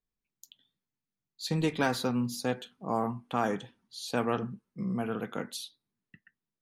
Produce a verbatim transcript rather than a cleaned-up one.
Cindy Klassen set or tied several medal records.